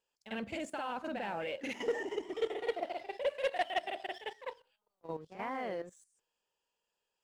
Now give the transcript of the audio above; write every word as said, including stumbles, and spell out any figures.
and I'm pissed off about it. Oh, yes.